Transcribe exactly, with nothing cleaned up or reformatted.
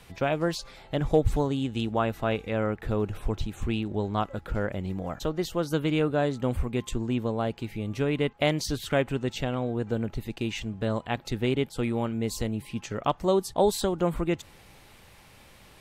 drivers, and hopefully the Wi-Fi error code forty-three will not occur anymore. So this was the video, guys. Don't forget to leave a like if you enjoyed it, and subscribe to the channel with the notification bell activated so you won't miss any future uploads. Also, don't forget to